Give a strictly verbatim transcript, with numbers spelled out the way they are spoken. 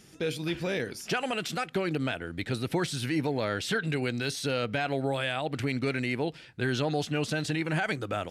specialty players. Gentlemen, it's not going to matter because the forces of evil are certain to win this uh, battle royale between good and evil. There's almost no sense in even having the battle.